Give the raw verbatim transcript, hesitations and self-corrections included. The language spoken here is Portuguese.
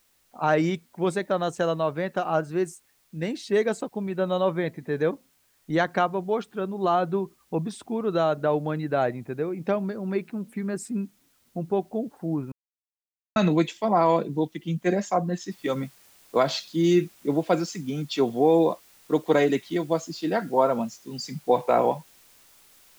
Aí, você que tá na cela noventa, às vezes nem chega a sua comida na noventa, entendeu? E acaba mostrando o lado obscuro da, da humanidade, entendeu? Então, me- um, meio que um filme assim, um pouco confuso. Mano, vou te falar, ó, eu vou ficar interessado nesse filme. Eu acho que eu vou fazer o seguinte, eu vou procurar ele aqui, eu vou assistir ele agora, mano, se tu não se importar, ó.